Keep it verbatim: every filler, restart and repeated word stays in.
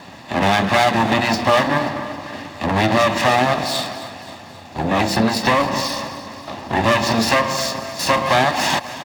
And I'm proud to have been his partner, and we've had trials, we've made some mistakes, we've had some sets, setbacks,